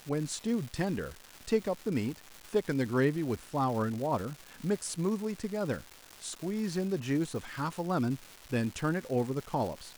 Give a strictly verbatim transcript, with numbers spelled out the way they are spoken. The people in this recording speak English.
When stewed tender, take up the meat, thicken the gravy with flour and water, mix smoothly together. Squeeze in the juice of half a lemon, then turn it over the collops.